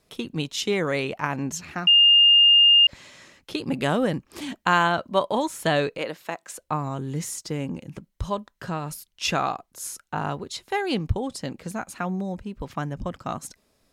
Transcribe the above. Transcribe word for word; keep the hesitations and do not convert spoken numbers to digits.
keep me cheery and happy, keep me going. Uh, but also it affects our listing in the podcast charts, uh, which are very important because that's how more people find the podcast.